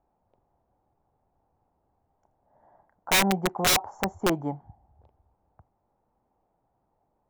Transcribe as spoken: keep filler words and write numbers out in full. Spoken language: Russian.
камеди клаб соседи